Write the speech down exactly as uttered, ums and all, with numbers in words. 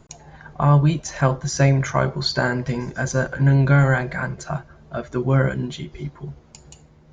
Arweet held the same tribal standing as a Ngurungaeta of the Wurundjeri people.